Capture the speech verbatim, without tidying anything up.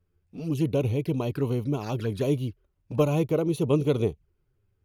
مجھے ڈر ہے کہ مائکرو ویو میں آگ لگ جائے گی۔ براہ کرم اسے بند کر دیں۔